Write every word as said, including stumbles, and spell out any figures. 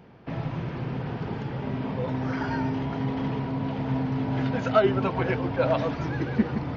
It's over the wheel, guys.